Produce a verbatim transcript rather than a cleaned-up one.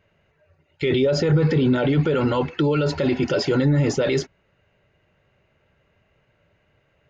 Quería ser veterinario pero no obtuvo las calificaciones necesarias.